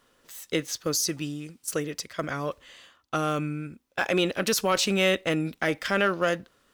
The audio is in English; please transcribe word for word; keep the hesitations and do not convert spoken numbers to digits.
It's supposed to be slated to come out. Um, I mean, I'm just watching it, and I kind of read